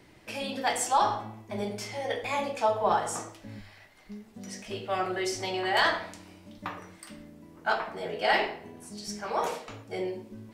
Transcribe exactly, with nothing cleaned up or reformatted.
Key into that slot and then turn it anti-clockwise. Just keep on loosening it out. Up, there we go. It's just come off. Then